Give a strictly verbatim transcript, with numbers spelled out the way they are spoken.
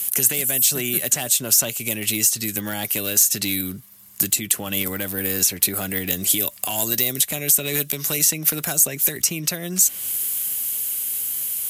because they eventually attach enough psychic energies to do the miraculous, to do the two twenty or whatever it is, or two hundred, and heal all the damage counters that I had been placing for the past like thirteen turns.